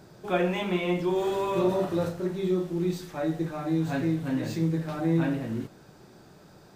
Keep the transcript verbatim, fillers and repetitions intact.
करने में जो तो प्लास्टर की जो पूरी सफाई दिखा रहे हैं, उसकी फिनिशिंग दिखा रहे हैं।